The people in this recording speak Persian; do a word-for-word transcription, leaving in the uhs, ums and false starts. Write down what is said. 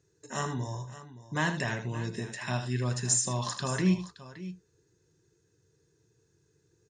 اما من در مورد تغییرات ساختاری